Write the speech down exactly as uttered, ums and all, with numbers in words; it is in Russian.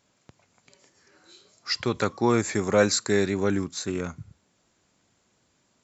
что такое февральская революция